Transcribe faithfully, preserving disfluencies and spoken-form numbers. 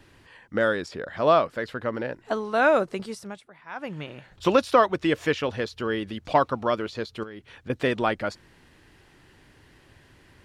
Mary is here. Hello. Thanks for coming in. Hello. Thank you so much for having me. So let's start with the official history, the Parker Brothers history that they'd like us